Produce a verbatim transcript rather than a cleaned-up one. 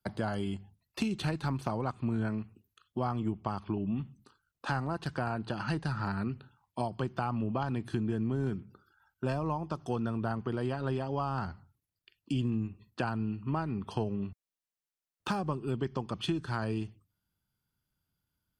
อาใจที่ใช้ทำเสาหลักเมืองวางอยู่ปากหลุมทางราชการจะให้ทหารออกไปตามหมู่บ้านในคืนเดือนมืดแล้วร้องตะโกนดังๆเป็นระยะระยะว่าอินจันมั่นคงถ้าบังเอิญไปตรงกับชื่อใคร